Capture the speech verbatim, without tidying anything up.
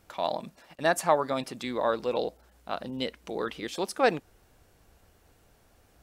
column. And that's how we're going to do our little uh, knit board here. So let's go ahead and